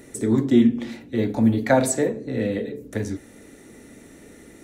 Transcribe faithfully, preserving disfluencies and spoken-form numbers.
Es útil eh, comunicarse eh, pues,